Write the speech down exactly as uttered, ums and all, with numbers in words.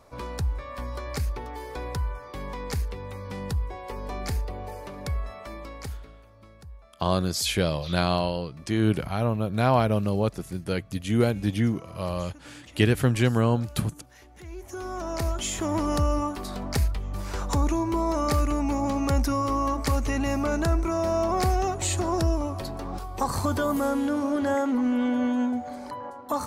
Honest show. Now, dude, I don't know. Now I don't know what to think. Like, did you did you uh, get it from Jim Rome?